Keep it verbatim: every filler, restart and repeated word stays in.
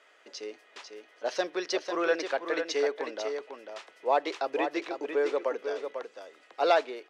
రసం పీల్చే పురుగులని కట్టడి చేయకుండా చేయకుండా వాటి అభివృద్ధికి ఉపయోగపడతాయి. అలాగే